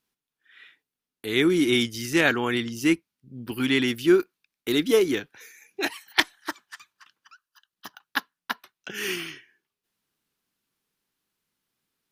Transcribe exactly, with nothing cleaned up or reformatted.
Et oui, et il disait allons à l'Élysée brûler les vieux et les vieilles.